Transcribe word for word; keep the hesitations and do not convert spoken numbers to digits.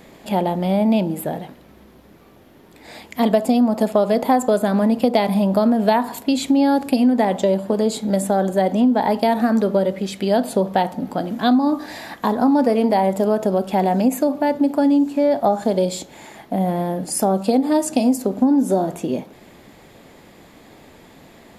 کلمه نمیذاره. البته این متفاوت هست با زمانی که در هنگام وقف پیش میاد که اینو در جای خودش مثال زدیم و اگر هم دوباره پیش بیاد صحبت میکنیم. اما الان ما داریم در ارتباط با کلمه‌ای صحبت میکنیم که آخرش ساکن هست که این سکون ذاتیه.